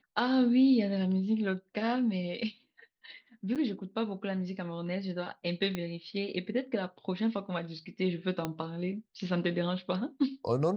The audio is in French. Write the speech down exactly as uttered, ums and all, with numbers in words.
Ah oui, il y a de la musique locale, mais vu que j'écoute pas beaucoup la musique camerounaise, je dois un peu vérifier. Et peut-être que la prochaine fois qu'on va discuter, je peux t'en parler, si ça ne te dérange pas. Oh non,